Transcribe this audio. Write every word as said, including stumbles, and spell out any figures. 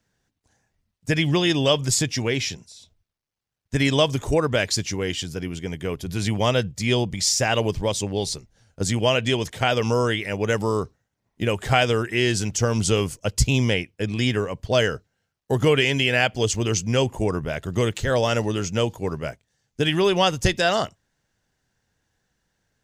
Did he really love the situations? Did he love the quarterback situations that he was going to go to? Does he want to deal, be saddled with Russell Wilson? Does he want to deal with Kyler Murray and whatever, you know, Kyler is in terms of a teammate, a leader, a player? Or go to Indianapolis where there's no quarterback, or go to Carolina where there's no quarterback? Did he really want to take that on?